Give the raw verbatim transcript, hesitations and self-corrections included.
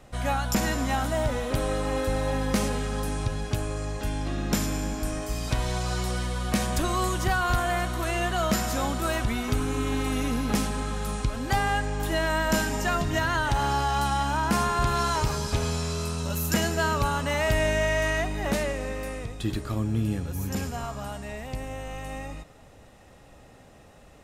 ဒီတစ်ခေါက်နေ့ရဲ့မွေးနေ့